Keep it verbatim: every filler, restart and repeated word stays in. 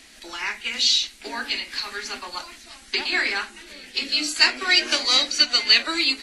blackish fork and it covers up a lot big area. If you separate the lobes of the liver, you